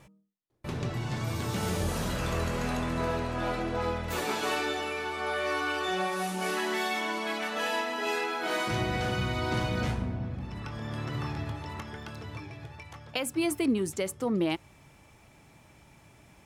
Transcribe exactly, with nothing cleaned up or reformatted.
S B S ਦੇ news desk ਤੋਂ ਮੈਂ